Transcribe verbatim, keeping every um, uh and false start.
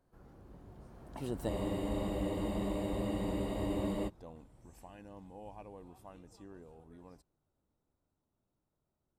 Here's the thing. Don't refine them. Oh, how do I refine material? You want to